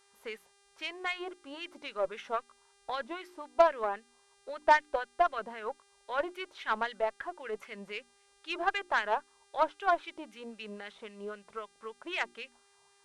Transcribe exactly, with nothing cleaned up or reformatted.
চেন্নাইয়ের পিএইচডি গবেষক অজয় সুব্বারোয়ান ও তার তত্ত্বাবধায়ক অরিজিৎ সামাল ব্যাখ্যা করেছেন যে কিভাবে তারা অষ্টআশিটি জিন বিন্যাসের নিয়ন্ত্রক প্রক্রিয়াকে